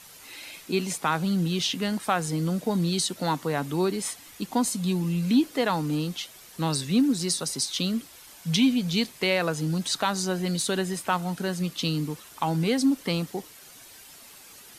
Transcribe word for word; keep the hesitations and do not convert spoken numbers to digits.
Ele estava em Michigan fazendo um comício com apoiadores e conseguiu literalmente, nós vimos isso assistindo, dividir telas. Em muitos casos as emissoras estavam transmitindo ao mesmo tempo